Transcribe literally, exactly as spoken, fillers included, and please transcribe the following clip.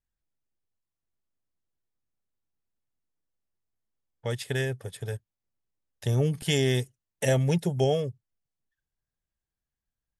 Pode crer, pode crer. Tem um que é muito bom.